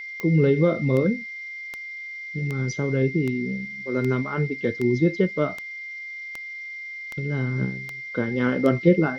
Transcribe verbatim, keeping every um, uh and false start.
Cung lấy vợ mới, nhưng mà sau đấy thì một lần làm ăn thì kẻ thù giết chết vợ, thế là cả nhà lại đoàn kết lại.